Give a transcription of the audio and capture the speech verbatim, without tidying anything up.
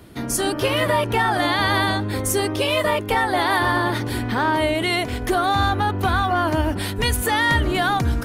好きだから好きだから入り込むパワー見せるよ